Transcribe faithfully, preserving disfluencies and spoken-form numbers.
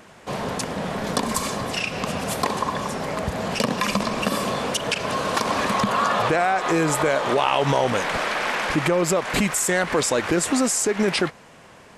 That is that wow moment. He goes up Pete Sampras like this was a signature